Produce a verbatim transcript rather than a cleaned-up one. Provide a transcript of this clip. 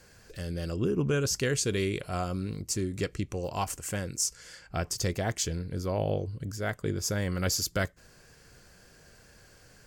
and then a little bit of scarcity um, to get people off the fence uh, to take action is all exactly the same. And I suspect